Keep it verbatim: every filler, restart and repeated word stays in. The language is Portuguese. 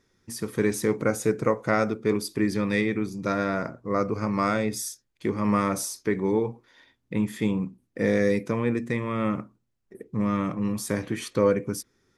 se ofereceu para ser trocado pelos prisioneiros da, lá do Hamas, que o Hamas pegou. Enfim, é, então ele tem uma, uma- um certo histórico, assim.